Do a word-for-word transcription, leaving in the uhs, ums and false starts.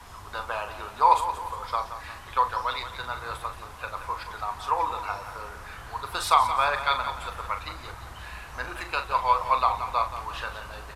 och den värdegrund jag står för. Så att, det är klart jag var lite nervös att inträda förstenamnsrollen här, för, både för samverkan men också för partiet. Men nu tycker jag att jag har, har landat och känner mig